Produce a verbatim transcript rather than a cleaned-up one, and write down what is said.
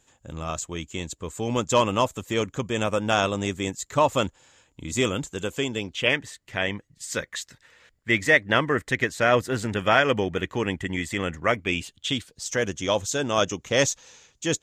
And last weekend's performance on and off the field could be another nail in the event's coffin. New Zealand, the defending champs, came sixth. The exact number of ticket sales isn't available, but according to New Zealand Rugby's Chief Strategy Officer, Nigel Cass, just